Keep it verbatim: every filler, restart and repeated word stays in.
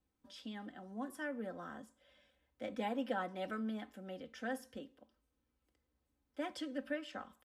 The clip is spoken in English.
him. And once I realized that Daddy God never meant for me to trust people, that took the pressure off.